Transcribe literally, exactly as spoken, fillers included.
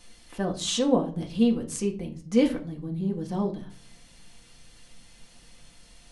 felt sure that he would see things differently when he was older.